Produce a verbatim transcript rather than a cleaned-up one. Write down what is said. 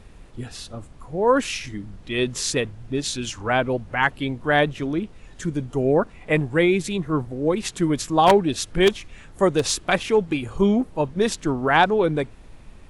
"Yes, of course you did," said Missus Rattle, backing gradually to the door and raising her voice to its loudest pitch for the special behoof of Mister Rattle and the